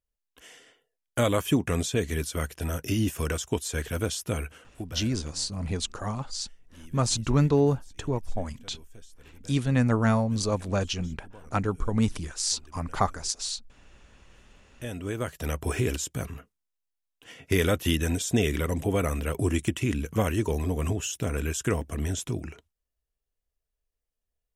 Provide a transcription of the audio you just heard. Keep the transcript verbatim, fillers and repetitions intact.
Alla fjorton säkerhetsvakterna är iförda skottsäkra västar. Jesus on his cross must dwindle to a point, even in the realms of legend under Prometheus on Caucasus. Ändå är vakterna på helspänn. Hela tiden sneglar de på varandra och rycker till varje gång någon hostar eller skrapar med en stol.